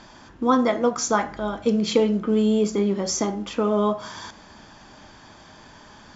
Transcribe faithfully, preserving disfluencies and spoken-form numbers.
one that looks like uh ancient Greece then you have central